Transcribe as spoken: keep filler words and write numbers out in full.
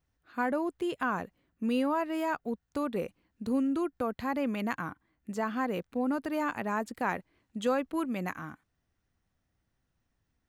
ᱦᱟᱲᱳᱣᱛᱤ ᱟᱨ ᱢᱮᱣᱟᱨ ᱨᱮᱭᱟᱜ ᱩᱛᱛᱚᱨ ᱨᱮ ᱫᱷᱩᱱᱫᱩᱨ ᱴᱚᱴᱷᱟ ᱨᱮ ᱢᱮᱱᱟᱜᱼᱟ, ᱡᱟᱦᱟᱸ ᱨᱮ ᱯᱚᱱᱚᱛ ᱨᱮᱭᱟᱜ ᱨᱟᱡᱽᱜᱟᱲ ᱡᱚᱭᱯᱩᱨ ᱢᱮᱱᱟᱜᱼᱟ ᱾